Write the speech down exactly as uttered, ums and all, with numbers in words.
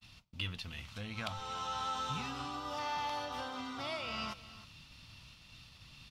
Give it to me. There you go. You